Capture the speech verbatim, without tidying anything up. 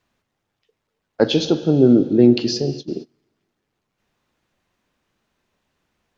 I just opened the link you sent me.